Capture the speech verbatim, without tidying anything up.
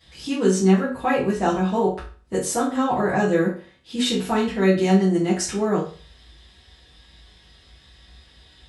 He was never quite without a hope that somehow or other he should find her again in the next world.